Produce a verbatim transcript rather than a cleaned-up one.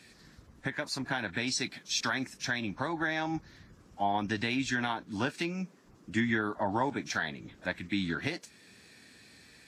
Pick up some kind of basic strength training program. On the days you're not lifting, do your aerobic training. That could be your HIIT.